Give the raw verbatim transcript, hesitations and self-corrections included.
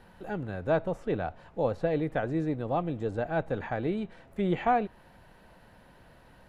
الأمن ذات الصلة ووسائل تعزيز نظام الجزاءات الحالي في حال